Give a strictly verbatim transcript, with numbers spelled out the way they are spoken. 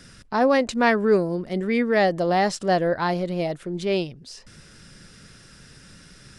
I went to my room and reread the last letter I had had from James.